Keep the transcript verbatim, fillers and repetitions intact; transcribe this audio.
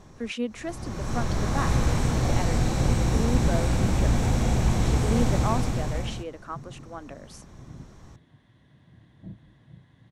for she had twisted the front to the back to add her blue bow feature. She believed that altogether she had accomplished wonders.